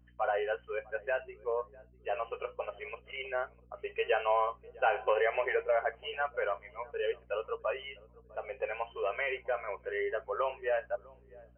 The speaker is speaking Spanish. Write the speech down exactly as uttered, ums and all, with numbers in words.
para ir al sudeste asiático. Ya nosotros conocimos China, así que ya no, tal, podríamos ir otra vez a China, pero a mí me gustaría visitar otro país. También tenemos Sudamérica, me gustaría ir a Colombia, estar